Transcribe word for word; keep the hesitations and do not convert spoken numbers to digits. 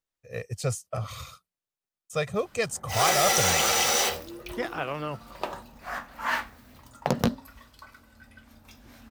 It's just, ugh. It's like, who gets caught up in it? Yeah, I don't know.